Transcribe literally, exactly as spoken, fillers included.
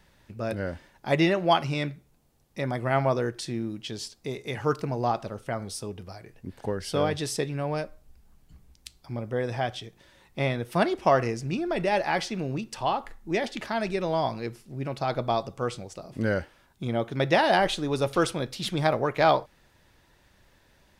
But yeah. I didn't want him and my grandmother to just, it, it hurt them a lot that our family was so divided. Of course. So yeah. I just said, you know what? I'm going to bury the hatchet. And the funny part is, me and my dad, actually, when we talk, we actually kind of get along if we don't talk about the personal stuff. Yeah. You know, because my dad actually was the first one to teach me how to work out.